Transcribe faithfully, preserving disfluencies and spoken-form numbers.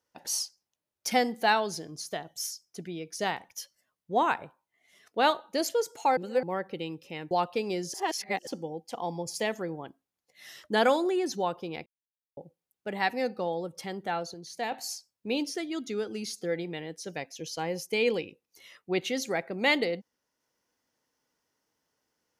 steps, ten thousand steps to be exact. Why? Well, this was part of their marketing campaign. Walking is accessible to almost everyone. Not only is walking accessible, but having a goal of ten thousand steps means that you'll do at least thirty minutes of exercise daily, which is recommended